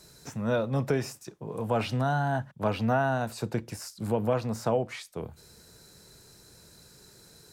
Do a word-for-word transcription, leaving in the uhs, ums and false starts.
Ну, то есть важна, важна все-таки важно сообщество.